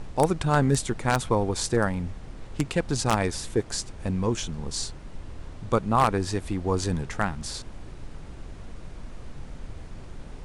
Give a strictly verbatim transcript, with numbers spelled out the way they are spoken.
All the time Mister Caswell was staring, he kept his eyes fixed and motionless, but not as if he was in a trance.